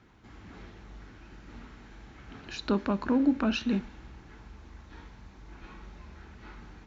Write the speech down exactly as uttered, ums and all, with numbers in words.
что по кругу пошли